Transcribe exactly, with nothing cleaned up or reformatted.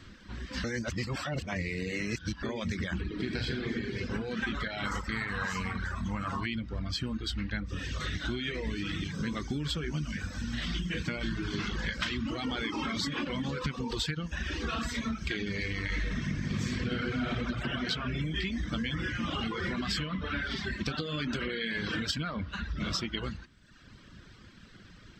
dibujar eh, robótica. Sí, taller de robótica, lo que es bueno, Arduino, programación, todo eso me encanta. Estudio y vengo a curso y bueno, está el, hay un programa de programador de tres punto cero que que son Muki también, de programación, y está todo interrelacionado, así que bueno.